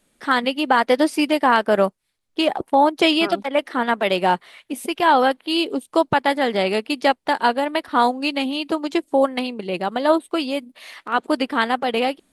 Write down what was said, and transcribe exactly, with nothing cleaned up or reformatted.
खाने की बात है तो सीधे कहा करो कि फोन चाहिए तो हाँ। पहले खाना पड़ेगा। इससे क्या होगा कि उसको पता चल जाएगा कि जब तक अगर मैं खाऊंगी नहीं तो मुझे फोन नहीं मिलेगा, मतलब उसको ये आपको दिखाना पड़ेगा